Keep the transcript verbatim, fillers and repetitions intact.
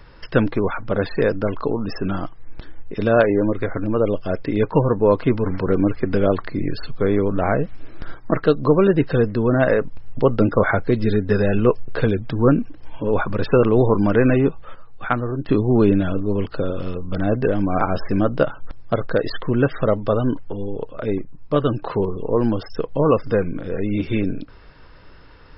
sistamkii waxbarasho ee dalka u dhisnaa ilaa iyo markii xornimada la qaatay iyo ka horba waa kii burburay markii dagaalkii sukeeyo u dhacay marka goboladii kala duwanaa ee wadanka waxaa ka jiray dadaallo kala duwan oo waxbarashada lagu horumarinayo waxaana runtii ugu weynaa gobolka Banaadir ama caasimadda marka iskuulo fara badan oo ay badankooda almost all of them ay yihiin